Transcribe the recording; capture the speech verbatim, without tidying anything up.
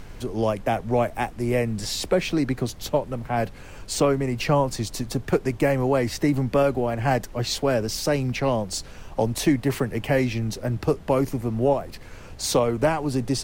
like that right at the end, especially because Tottenham had so many chances to, to put the game away. Steven Bergwijn had, I swear, the same chance on two different occasions and put both of them wide. So that was a dis-